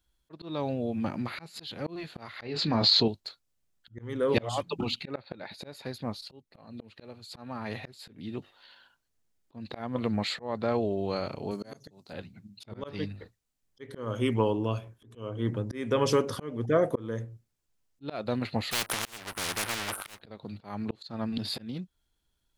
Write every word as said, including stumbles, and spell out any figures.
برضه لو ما ما حسش قوي فهيسمع الصوت. جميل قوي، يعني لو ماشي. عنده مشكلة في الإحساس هيسمع الصوت، لو عنده مشكلة في السمع هيحس بإيده. كنت عامل المشروع ده و- وبعته تقريبا من والله سنتين. فكرة فكرة رهيبة، والله فكرة رهيبة. دي ده مشروع التخرج بتاعك ولا ايه؟ لا ده مش مشروع تخرج بتاعي، ده كان مشروع كده كنت عامله في سنة من السنين.